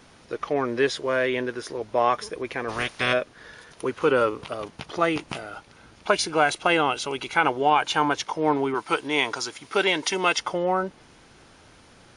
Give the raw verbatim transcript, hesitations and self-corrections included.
the corn this way into this little box that we kind of rigged up. We put a, a plate, a plexiglass plate on it so we could kind of watch how much corn we were putting in, because if you put in too much corn,